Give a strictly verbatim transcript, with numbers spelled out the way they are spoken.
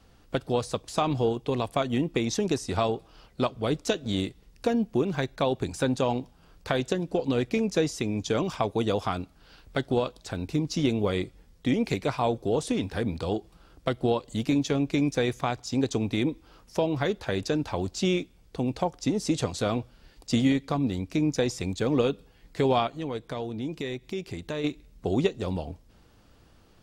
不過十三號到立法院備詢嘅時候，駱偉質疑根本係舊瓶新裝，提振國內經濟成長效果有限。不過陳添枝認為短期嘅效果雖然睇唔到，不過已經將經濟發展嘅重點放喺提振投資同拓展市場上。至於今年經濟成長率，佢話因為舊年嘅基期低，保一有望。